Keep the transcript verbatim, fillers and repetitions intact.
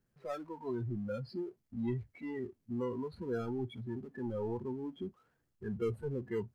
algo con el gimnasio y es que no, no se me da mucho, siento que me aburro mucho, entonces lo que